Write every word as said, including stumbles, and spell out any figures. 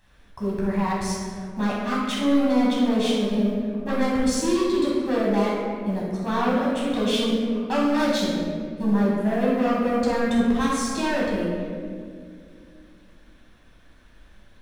Good, perhaps, my actual imagination of him when I proceeded to declare that, in a cloud of tradition, a legend, he might very well go down to posterity